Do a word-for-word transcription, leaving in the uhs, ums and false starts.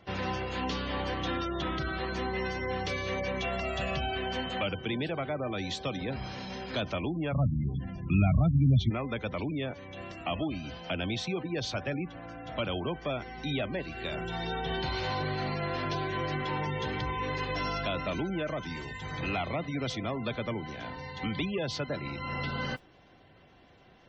Per primera vegada a la història, Catalunya Ràdio, la Ràdio Nacional de Catalunya, avui en emissió via satèl·lit per Europa i Amèrica. Catalunya Ràdio, la Ràdio Nacional de Catalunya, via satèl·lit.